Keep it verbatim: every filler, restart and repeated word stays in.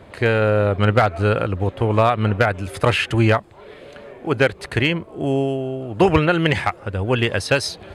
من بعد البطولة من بعد الفترة الشتوية ودار التكريم وضوبلنا المنحة، هذا هو اللي أساس